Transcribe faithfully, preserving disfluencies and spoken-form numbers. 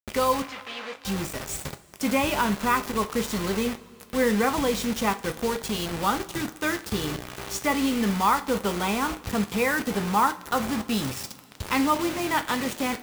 Go to be with Jesus. Today on Practical Christian Living, we're in Revelation chapter fourteen, one through thirteen, studying the mark of the Lamb compared to the mark of the beast. And while we may not understand